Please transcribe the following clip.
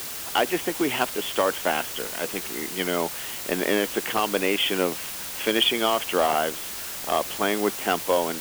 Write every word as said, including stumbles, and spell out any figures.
I just think we have to start faster. I think, you know, and, and it's a combination of finishing off drives, uh, playing with tempo, and